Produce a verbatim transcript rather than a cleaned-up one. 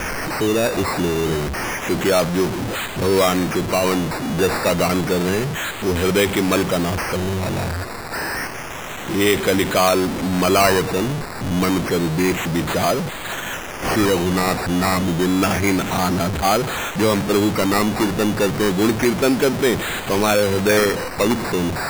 थोड़ा स्लो हो रहे हैं, क्योंकि आप जो भगवान के पावन जस का दान कर रहे हैं वो हृदय के मल का नाश करने वाला है। ये कलिकाल मलायतन मन कर देख विचार, श्री रघुनाथ नाम बिन्नाहीन आनाधार। जो हम प्रभु का नाम कीर्तन करते हैं, गुण कीर्तन करते हैं, तो हमारे हृदय पवित्र